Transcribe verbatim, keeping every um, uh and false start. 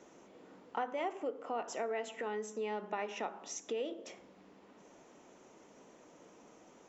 Are there food courts or restaurants near Bishopsgate?